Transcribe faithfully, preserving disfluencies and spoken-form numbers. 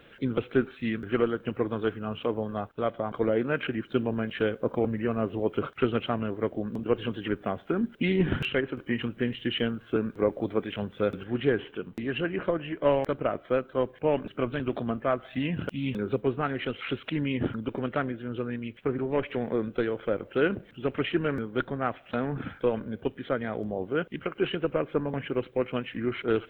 inwestycji, wieloletnią prognozę finansową na lata kolejne, czyli w tym momencie około miliona złotych przeznaczamy w roku dwa tysiące dziewiętnastym i sześćset pięćdziesiąt pięć tysięcy w roku dwa tysiące dwudziestym. Jeżeli chodzi o tę pracę, to po sprawdzeniu dokumentacji i zapoznaniu się z wszystkimi dokumentami związanymi z prawidłowością tej oferty, zaprosimy wykonawcę do podpisania umowy i praktycznie te prace mogą się rozpocząć już w